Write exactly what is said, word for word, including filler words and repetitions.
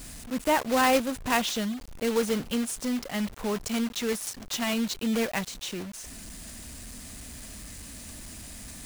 With that wave of passion, there was an instant and portentous change in their attitudes.